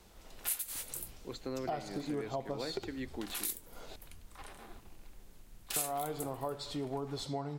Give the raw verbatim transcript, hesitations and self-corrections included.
Установление советской власти в Якутии. Our eyes and our hearts to your word this morning.